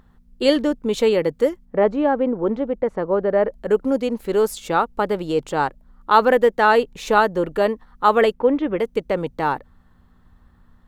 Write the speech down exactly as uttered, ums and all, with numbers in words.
இல்துத்மிஷை அடுத்து, ரஜியாவின் ஒன்றுவிட்ட சகோதரர் ருக்னுதீன் ஃபிரோஸ் ஷா பதவியேற்றார், அவரது தாய் ஷா துர்கன் அவளைக் கொன்றுவிடத் திட்டமிட்டார்.